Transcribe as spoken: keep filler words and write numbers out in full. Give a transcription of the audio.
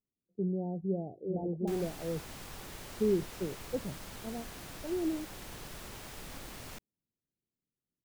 Ich bin ja hier eher Kohle aus Tee. So, okay. Aber sagen wir mal,